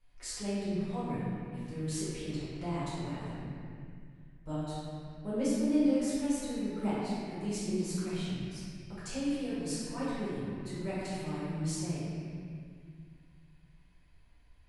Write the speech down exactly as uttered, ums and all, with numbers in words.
exclaimed in horror if the recipient had dared to wear them. But when Miss Belinda expressed her regret at these indiscretions, Octavia was quite willing to rectify her mistake.